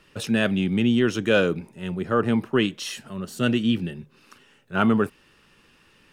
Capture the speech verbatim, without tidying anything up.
Western Avenue many years ago, and we heard him preach on a Sunday evening. And I remember